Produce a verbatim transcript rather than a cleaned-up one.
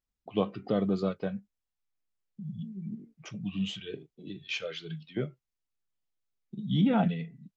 Kulaklıklar da zaten çok uzun süre e, şarjları gidiyor. İyi yani.